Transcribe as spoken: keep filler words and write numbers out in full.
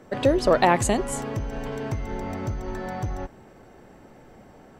Characters or accents.